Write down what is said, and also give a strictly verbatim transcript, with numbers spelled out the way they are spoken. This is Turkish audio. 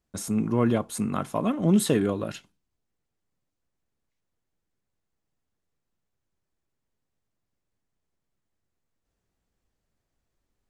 rol yapsınlar falan. Onu seviyorlar.